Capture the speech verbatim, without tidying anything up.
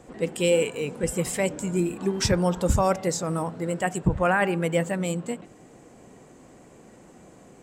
perché eh, questi effetti di luce molto forte sono diventati popolari immediatamente.